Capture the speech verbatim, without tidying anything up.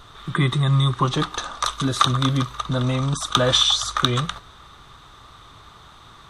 creating a new project. Let's give it the name splash screen.